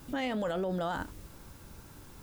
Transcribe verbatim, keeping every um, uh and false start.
ไม่หมดอารมณ์แล้วอะ